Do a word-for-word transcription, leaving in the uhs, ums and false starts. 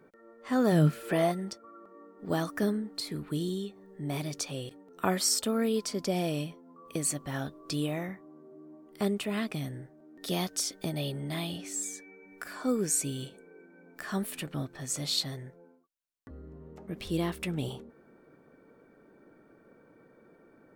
Hello, friend. Welcome to We Meditate. Our story today is about deer and dragon. Get in a nice, cozy, comfortable position. Repeat after me.